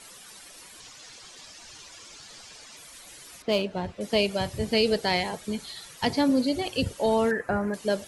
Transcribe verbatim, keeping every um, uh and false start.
सही बात है, सही बात है, सही बताया आपने। अच्छा मुझे ना एक और अ, मतलब